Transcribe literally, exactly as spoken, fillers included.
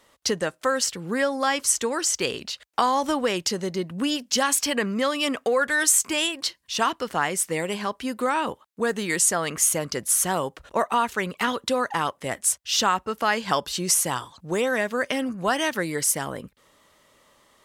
to the first real-life store stage, all the way to the did we just hit a million orders stage. Shopify's there to help you grow. Whether you're selling scented soap or offering outdoor outfits, Shopify helps you sell. Wherever and whatever you're selling.